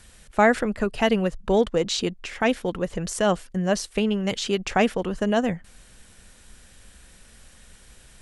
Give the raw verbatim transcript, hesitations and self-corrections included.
Far from coquetting with Boldwood, she had trifled with himself, and thus feigning that she had trifled with another.